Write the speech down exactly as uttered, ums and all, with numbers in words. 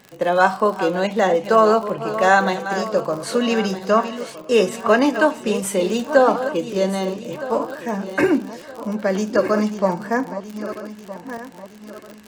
trabajo que no es la de todos, porque cada maestrito con su librito, es con estos pincelitos que tienen esponja, un palito con esponja,